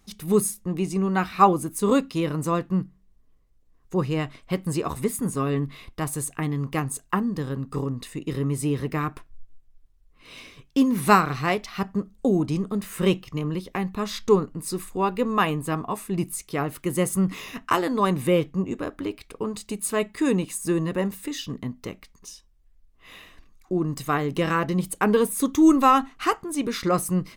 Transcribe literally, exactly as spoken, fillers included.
nicht wussten, wie sie nun nach Hause zurückkehren sollten. Woher hätten sie auch wissen sollen, dass es einen ganz anderen Grund für ihre Misere gab? In Wahrheit hatten Odin und Frigg nämlich ein paar Stunden zuvor gemeinsam auf Litzkjalf gesessen, alle neun Welten überblickt und die zwei Königssöhne beim Fischen entdeckt. Und weil gerade nichts anderes zu tun war, hatten sie beschlossen,